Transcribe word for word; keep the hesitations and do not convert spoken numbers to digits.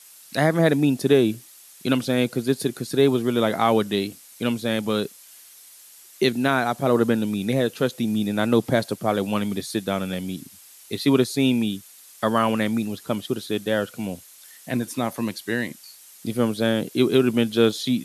I haven't had a meeting today. You know what I'm saying? Because it's because today was really like our day. You know what I'm saying? But if not, I probably would have been in the meeting. They had a trustee meeting, and I know Pastor probably wanted me to sit down in that meeting. If she would have seen me around when that meeting was coming, she would have said, Darius, come on. And it's not from experience. You feel what I'm saying? It, it would have been just, she